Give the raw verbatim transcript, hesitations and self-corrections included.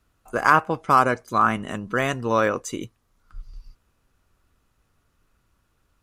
The Apple product line and brand loyalty.